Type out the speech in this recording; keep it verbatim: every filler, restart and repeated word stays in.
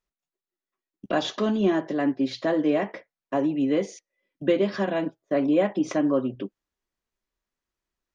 Baskonia Atlantis taldeak, adibidez, bere jarraitzaileak izango ditu.